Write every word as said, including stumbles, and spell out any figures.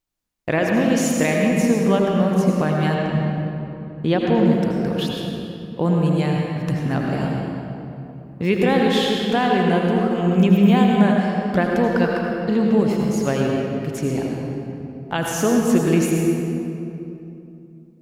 Размылись страницы в блокноте помятым. Я помню тот дождь, он меня вдохновлял. Ветра лишь шептали над ухом невнятно про то, как любовь он свою потерял. От солнца блестит